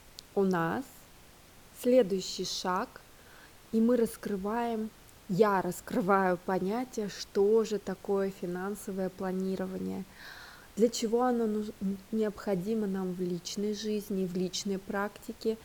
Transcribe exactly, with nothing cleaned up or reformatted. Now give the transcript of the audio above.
у нас следующий шаг, и мы раскрываем, я раскрываю понятие, что же такое финансовое планирование, для чего оно необходимо нам в личной жизни, в личной практике